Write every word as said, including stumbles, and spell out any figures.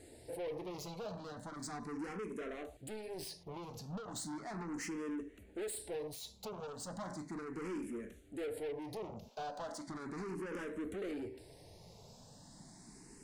For the basic ganglia, for example, the amygdala, deals with mostly emotional response towards a particular behavior. Therefore, we do a particular behavior like we play